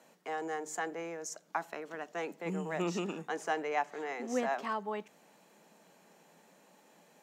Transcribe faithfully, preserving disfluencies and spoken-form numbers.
And then Sunday was our favorite, I think, Big and Rich on Sunday afternoons. With so. Cowboy